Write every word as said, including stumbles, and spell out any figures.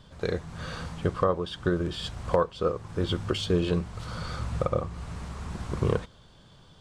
there. You'll probably screw these parts up. These are precision. Uh, you know,